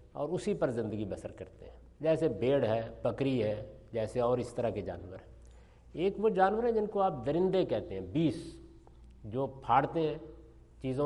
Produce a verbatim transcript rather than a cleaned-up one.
और उसी पर ज़िंदगी बसर करते हैं। जैसे भेड़ है, बकरी है, जैसे और इस तरह के जानवर हैं। एक वो जानवर हैं जिनको आप दरिंदे कहते हैं, बीस, जो फाड़ते हैं चीज़ों